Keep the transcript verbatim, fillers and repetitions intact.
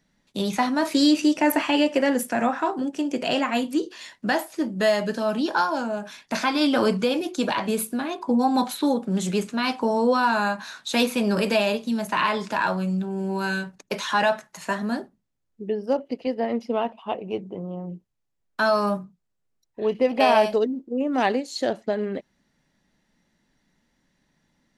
يعني فاهمة، في في كذا حاجة كده للصراحة ممكن تتقال عادي، بس ب- بطريقة تخلي اللي قدامك يبقى بيسمعك وهو مبسوط، مش بيسمعك وهو شايف انه ايه ده يا ريتني ما سألت، او انه اتحركت، فاهمة. بالظبط كده، انت معاكي حق جدا يعني. اه. وترجع آه، تقولي ايه، معلش اصلا